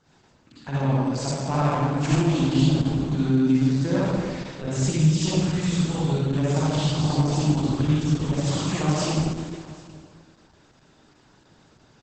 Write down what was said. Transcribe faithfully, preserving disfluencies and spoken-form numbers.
Alors, ça parle de des auditeurs. Ces éditions plus autour de, de la stratégie de transformation, de la structuration